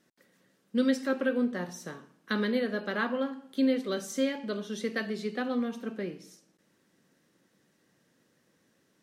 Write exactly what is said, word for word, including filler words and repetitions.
Només cal preguntar-se, a manera de paràbola, quina és la SEAT de la societat digital al nostre país.